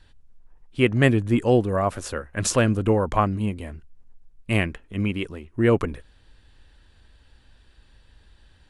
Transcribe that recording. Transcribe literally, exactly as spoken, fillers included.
He admitted the older officer and slammed the door upon me again, and immediately reopened it.